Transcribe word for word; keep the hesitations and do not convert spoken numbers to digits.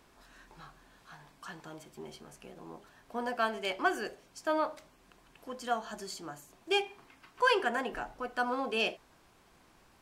まあ、あの簡単に説明しますけれども、こんな感じでまず下のこちらを外します。でコインか何かこういったもので